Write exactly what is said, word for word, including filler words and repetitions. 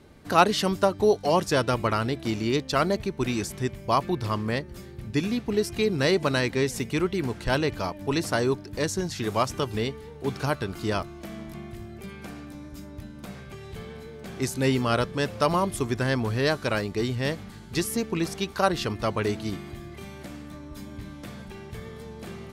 कार्य क्षमता को और ज्यादा बढ़ाने के लिए चाणक्यपुरी स्थित बापू धाम में दिल्ली पुलिस के नए बनाए गए सिक्योरिटी मुख्यालय का पुलिस आयुक्त एस एन श्रीवास्तव ने उद्घाटन किया। इस नई इमारत में तमाम सुविधाएं मुहैया कराई गई हैं, जिससे पुलिस की कार्य क्षमता बढ़ेगी।